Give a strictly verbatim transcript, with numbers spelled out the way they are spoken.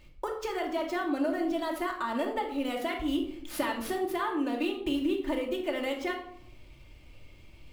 उच्च दर्जाच्या मनोरंजनाचा आनंद घेण्यासाठी सॅमसंगचा नवीन टीव्ही खरेदी करण्याच्या